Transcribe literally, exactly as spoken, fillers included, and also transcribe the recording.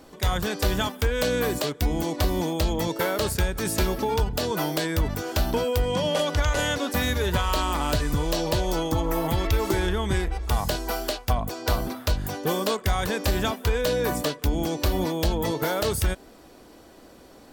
Que a gente já fez foi pouco. Quero sentir seu corpo no meu. Tô querendo te beijar de novo. Teu beijo me ah, ah, ah. Tudo que a gente já fez foi pouco. Quero sentir